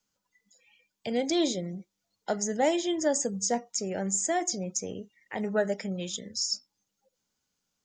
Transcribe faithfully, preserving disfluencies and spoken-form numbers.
In addition, observations are subject to uncertainty and weather conditions.